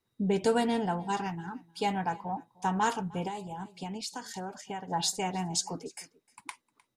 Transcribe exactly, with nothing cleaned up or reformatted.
Beethovenen laugarrena, pianorako, Tamar Beraia pianista georgiar gaztearen eskutik.